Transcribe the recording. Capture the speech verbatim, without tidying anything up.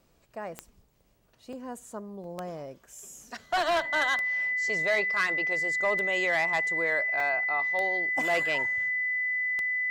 Guys, she has some legs. She's very kind because as Golda Meir, I had to wear a, a whole legging.